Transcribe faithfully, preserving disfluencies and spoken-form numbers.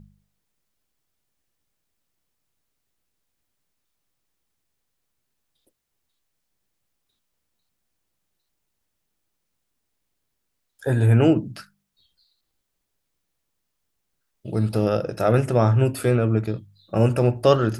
الهنود. وانت اتعاملت مع هنود فين قبل كده؟ او انت مضطر